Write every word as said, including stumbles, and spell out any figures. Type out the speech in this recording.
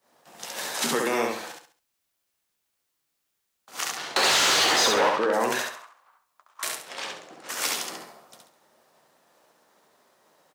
We're gonna just walk around.